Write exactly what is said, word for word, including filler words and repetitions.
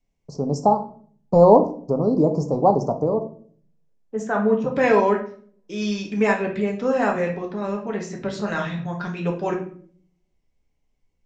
La situación está peor, yo no diría que está igual, está peor. Está mucho peor y me arrepiento de haber votado por este personaje, Juan Camilo,